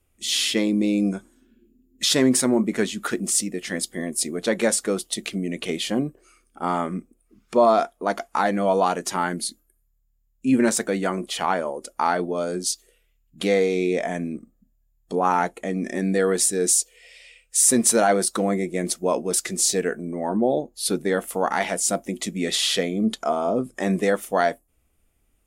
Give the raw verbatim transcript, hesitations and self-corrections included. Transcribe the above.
shaming, shaming someone because you couldn't see the transparency, which I guess goes to communication. Um, but like, I know a lot of times, even as like a young child, I was gay and black, and, and there was this sense that I was going against what was considered normal. So therefore I had something to be ashamed of. And therefore I